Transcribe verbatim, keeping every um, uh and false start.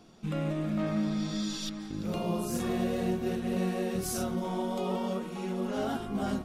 روزه دل سماعی و رحمت